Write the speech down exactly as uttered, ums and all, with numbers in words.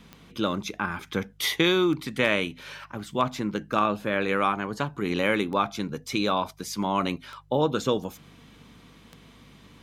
lunch after two today. I was watching the golf earlier on. I was up real early watching the tee off this morning. Oh, there's over